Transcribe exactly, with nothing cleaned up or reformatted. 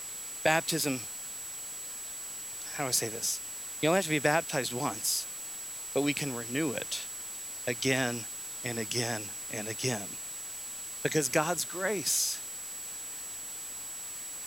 baptism, how do I say this? You only have to be baptized once, but we can renew it again and again and again. Because God's grace,